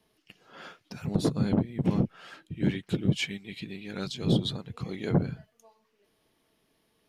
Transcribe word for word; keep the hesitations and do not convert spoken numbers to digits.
در مصاحبهای با یوری کلوچین، یکی دیگر از جاسوسان کاگبه